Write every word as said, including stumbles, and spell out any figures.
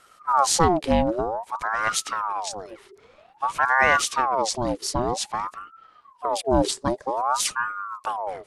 The son came home for the last time in his life, and for the last time in his life saw his father. It was most likely in this room that they met.